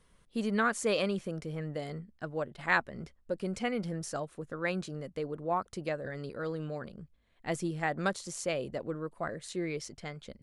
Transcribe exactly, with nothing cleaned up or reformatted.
He did not say anything to him then of what had happened, but contented himself with arranging that they would walk together in the early morning, as he had much to say that would require serious attention.